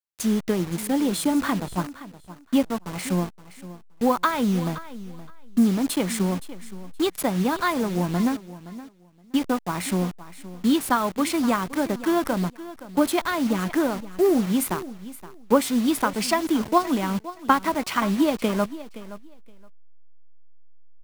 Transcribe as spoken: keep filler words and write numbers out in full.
即对以色列宣判的话。耶和华说：我爱你们，你们却说，你怎样爱了我们呢？耶和华说：以扫不是雅各的哥哥吗？我却爱雅各，恶以扫。我使以扫的山地荒凉，把他的产业给了